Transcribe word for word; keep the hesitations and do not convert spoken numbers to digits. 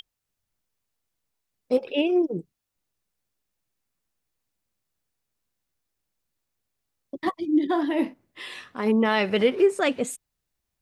It is. I know. I know, but it is like a